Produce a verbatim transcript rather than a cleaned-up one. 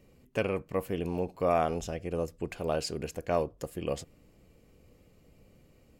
Twitter-profiilin mukaan sä kirjoitat buddhalaisuudesta kautta filosofiaa.